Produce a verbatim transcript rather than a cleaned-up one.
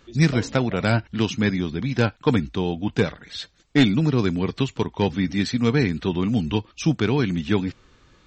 ni restaurará los medios de vida, comentó Guterres. El número de muertos por COVID diecinueve en todo el mundo superó el millón.